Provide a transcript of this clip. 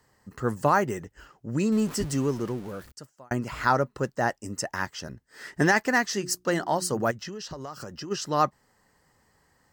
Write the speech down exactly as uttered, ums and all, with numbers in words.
provided we need to do a little work to find how to put that into action. And that can actually explain also why Jewish halacha, Jewish law,